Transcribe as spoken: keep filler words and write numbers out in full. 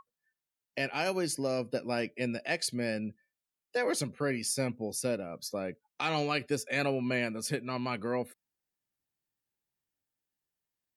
And I always loved that, like, in the X-Men, there were some pretty simple setups. Like, I don't like this animal man that's hitting on my girlfriend.